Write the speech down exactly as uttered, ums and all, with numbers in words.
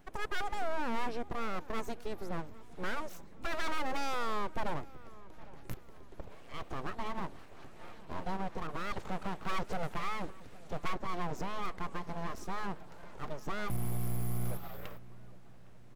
Eu trabalho hoje para as equipes, não. Mas tá valendo, né, Pereira? Ah, tá valendo. Eu dei muito trabalho, ficou com o quarto lugar, que tá pra fazer a confraternização, amizade.